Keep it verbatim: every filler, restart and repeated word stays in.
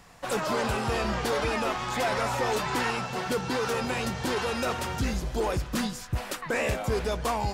Adrenaline building up, swagger so big, the building ain't big enough. These boys beast, bad to the bone.